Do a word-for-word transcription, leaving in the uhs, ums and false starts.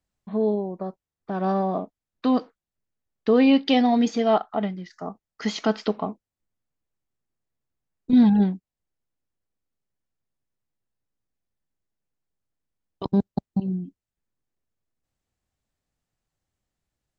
方だったら、ど、どういう系のお店があるんですか？串カツとか。うんうん。うん。